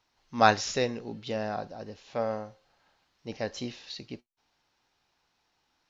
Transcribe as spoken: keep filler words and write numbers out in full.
malsaines ou bien à, à des fins négatives, ce qui